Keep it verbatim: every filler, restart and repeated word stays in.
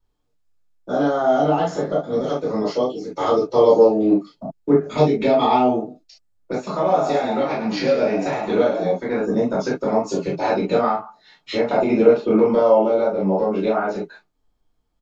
انا انا عكسك بقى، انا دخلت في النشاط وفي اتحاد الطلبه و... واتحاد الجامعه و... بس خلاص يعني الواحد مش هيقدر ينسحب دلوقتي. يعني فكره ان انت مسكت منصب في اتحاد الجامعه، مش هينفع تيجي دلوقتي تقول لهم بقى والله لا ده الموضوع مش جاي معايا سكه.